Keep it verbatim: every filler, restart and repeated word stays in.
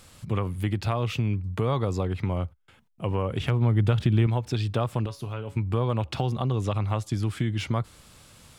oder vegetarischen Burger, sag ich mal. Aber ich habe immer gedacht, die leben hauptsächlich davon, dass du halt auf dem Burger noch tausend andere Sachen hast, die so viel Geschmack